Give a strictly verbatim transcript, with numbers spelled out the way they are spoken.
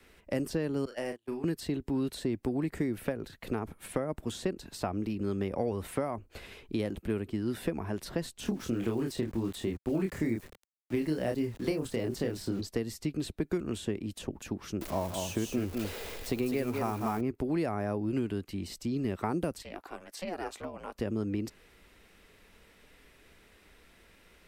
Antallet af lånetilbud til boligkøb faldt knap fyrre procent sammenlignet med året før. I alt blev der givet femoghalvtreds tusind lånetilbud til boligkøb, hvilket er det laveste antal siden statistikkens begyndelse i to tusind og sytten. Til gengæld har mange boligejere udnyttet de stigende renter til at konvertere deres lån og dermed mindst